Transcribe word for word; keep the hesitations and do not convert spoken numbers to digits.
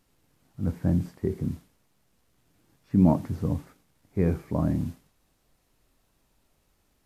and offence taken. She marches off, hair flying.